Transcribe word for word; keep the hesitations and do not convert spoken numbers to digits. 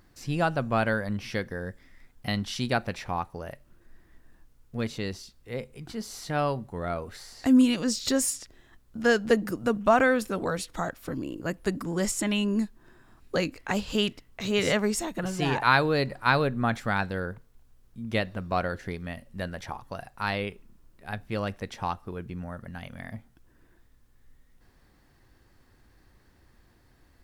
He got the butter and sugar, and she got the chocolate, which is it, it just so gross. I mean, it was just the the the butter is the worst part for me. Like the glistening, like I hate hate every second of See, that. See, I would I would much rather get the butter treatment than the chocolate. I I feel like the chocolate would be more of a nightmare.